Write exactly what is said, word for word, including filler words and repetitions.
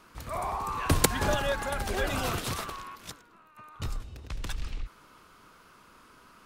Recon aircraft awaiting orders.